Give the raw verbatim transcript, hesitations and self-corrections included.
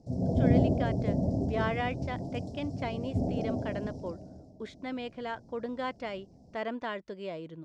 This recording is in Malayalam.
ചുഴലിക്കാറ്റ് വ്യാഴാഴ്ച തെക്കൻ ചൈനീസ് തീരം കടന്നപ്പോൾ ഉഷ്ണമേഖലാ കൊടുങ്കാറ്റായി തരംതാഴ്ത്തുകയായിരുന്നു.